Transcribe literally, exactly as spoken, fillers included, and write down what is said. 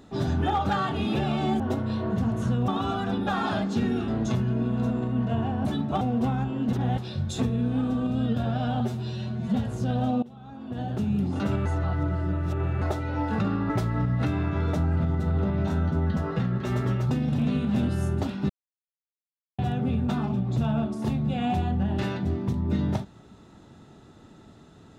Nobody is that's the one but you. True love, no wonder. True love, that's the one that leaves us we used to carry long talks together.